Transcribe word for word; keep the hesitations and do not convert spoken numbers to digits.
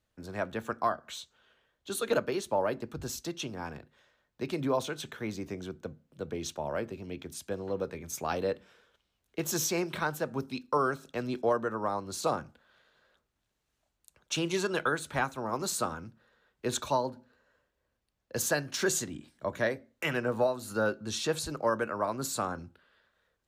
and have different arcs. Just look at a baseball, right? They put the stitching on it. They can do all sorts of crazy things with the, the baseball, right? They can make it spin a little bit. They can slide it. It's the same concept with the Earth and the orbit around the sun. Changes in the Earth's path around the sun is called eccentricity, okay? And it involves the, the shifts in orbit around the sun